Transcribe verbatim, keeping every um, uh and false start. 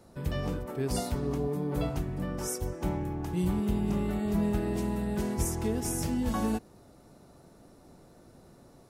Pessoas inesquecíveis.